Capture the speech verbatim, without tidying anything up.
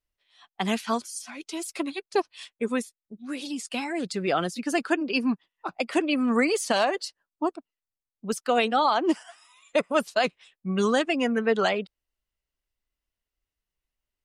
And I felt so disconnected. It was really scary, to be honest, because I couldn't even, I couldn't even research what was going on. It was like living in the Middle Ages.